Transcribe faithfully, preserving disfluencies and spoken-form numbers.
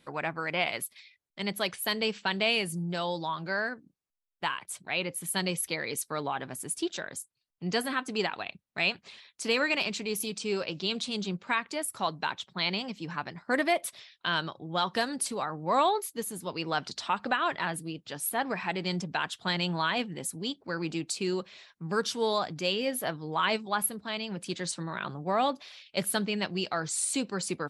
or whatever it is. And it's like Sunday fun day is no longer that, right? It's the Sunday scaries for a lot of us as teachers. And it doesn't have to be that way, right? Today, we're going to introduce you to a game-changing practice called batch planning. If you haven't heard of it, um, welcome to our world. This is what we love to talk about. As we just said, we're headed into Batch Planning Live this week, where we do two virtual days of live lesson planning with teachers from around the world. It's something that we are super, super